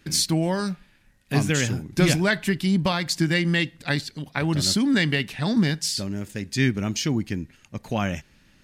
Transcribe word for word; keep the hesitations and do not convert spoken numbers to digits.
store? Is I'm there? Sure. A, Does yeah. electric e-bikes? Do they make? I I would assume if, they make helmets. Don't know if they do, but I'm sure we can acquire